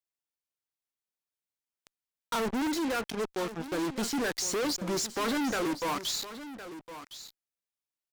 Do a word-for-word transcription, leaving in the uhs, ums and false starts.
Alguns llocs rocosos de difícil accés disposen d'heliports.